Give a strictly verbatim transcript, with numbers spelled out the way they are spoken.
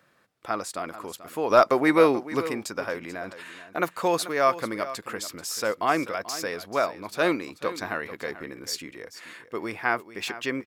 Palestine, of course, before that, but we will look into the Holy Land. And of course, we are coming up to Christmas, so I'm glad to say as well, not only Doctor Harry Hagopian in the studio, but we have Bishop Jim